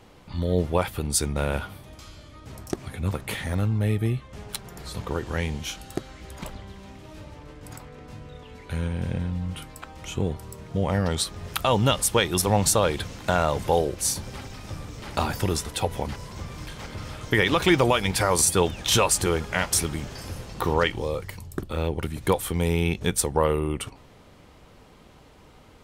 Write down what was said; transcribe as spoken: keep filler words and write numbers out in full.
more weapons in there. Like another cannon, maybe? It's not great range. And... sure, more arrows. Oh, nuts! Wait, it was the wrong side. Oh, balls. Oh, I thought it was the top one. Okay, luckily the lightning towers are still just doing absolutely great work. Uh, what have you got for me? It's a road.